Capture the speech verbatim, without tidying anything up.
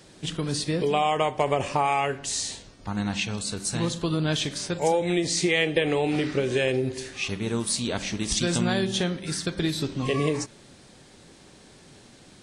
Lord of our hearts, Pane našeho srdce, Gospodu našich srdcí, omniscient and omnipresent, vševědoucí a všudy přítomný, sveznajučem i sveprísutnom.